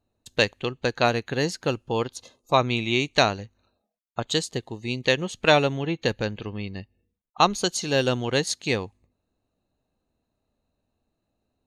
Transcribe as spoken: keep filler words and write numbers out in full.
Aspectul pe care crezi că îl porți familiei tale. Aceste cuvinte nu-s prea lămurite pentru mine. Am să ți le lămuresc eu.